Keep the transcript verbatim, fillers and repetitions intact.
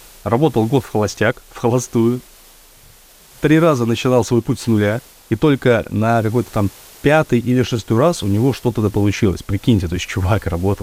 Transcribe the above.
Работал год в холостяк, в холостую. Три раза начинал свой путь с нуля. И только на какой-то там пятый или шестой раз у него что-то получилось. Прикиньте, то есть чувак работал